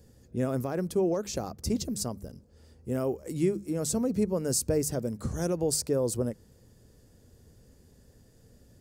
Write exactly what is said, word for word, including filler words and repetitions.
You know, invite them to a workshop. Teach them something. You know, you you know, so many people in this space have incredible skills when it